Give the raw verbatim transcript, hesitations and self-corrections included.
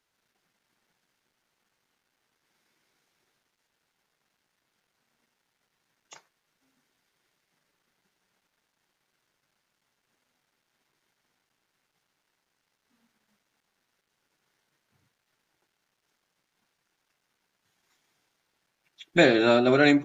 Beh, la- lavorare in